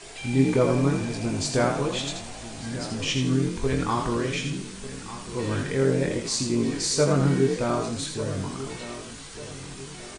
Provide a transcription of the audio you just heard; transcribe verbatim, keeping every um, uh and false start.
New government has been established, and its machinery put in operation over an area exceeding seven hundred thousand square miles.